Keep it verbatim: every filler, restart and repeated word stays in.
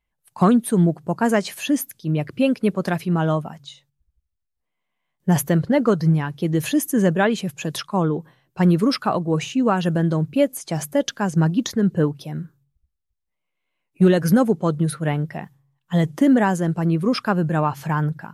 W końcu mógł pokazać wszystkim, jak pięknie potrafi malować. Następnego dnia, kiedy wszyscy zebrali się w przedszkolu, pani wróżka ogłosiła, że będą piec ciasteczka z magicznym pyłkiem. Julek znowu podniósł rękę, ale tym razem pani wróżka wybrała Franka.